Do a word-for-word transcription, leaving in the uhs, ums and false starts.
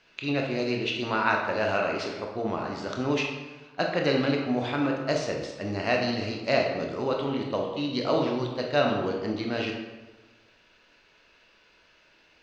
حكينا في هذه الاجتماعات تلاها رئيس الحكومة علي الزخنوش، أكد الملك محمد السادس أن هذه الهيئات مدعوة لتوطيد أوجه التكامل والاندماج